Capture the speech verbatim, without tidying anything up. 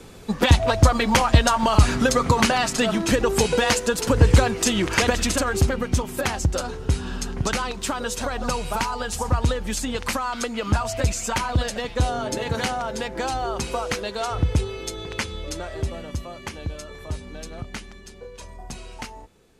Back like Remy Martin, I'm a lyrical master. You pitiful bastards, put a gun to you. Bet you turn spiritual faster. But I ain't trying to spread no violence. Where I live, you see a crime in your mouth, stay silent. Nigga, nigga, nigga, fuck nigga. Nothing but a fuck nigga, fuck nigga.